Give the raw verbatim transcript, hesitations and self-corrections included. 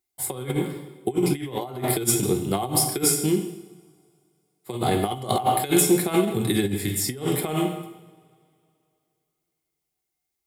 folgen und liberale Christen und Namenschristen voneinander abgrenzen kann und identifizieren kann